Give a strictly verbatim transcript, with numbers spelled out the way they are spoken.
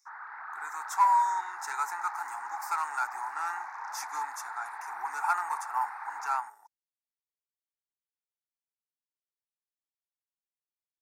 그래서 처음 제가 생각한 영국사랑 라디오는 지금 제가 이렇게 오늘 하는 것처럼 혼자 뭐